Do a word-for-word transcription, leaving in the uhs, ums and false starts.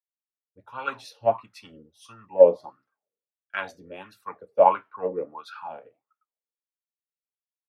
The college's hockey team soon blossomed, as demand for Catholic program was high.